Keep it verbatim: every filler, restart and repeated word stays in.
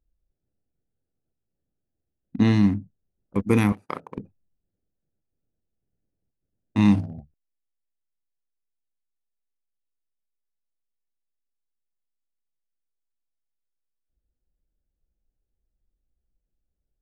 إمم. ربنا يوفقك والله. إمم.